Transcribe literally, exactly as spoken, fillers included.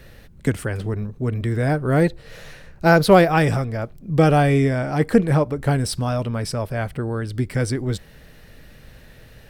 good friends wouldn't wouldn't do that, right? Um, so I, I hung up, but I uh, I couldn't help but kind of smile to myself afterwards, because it was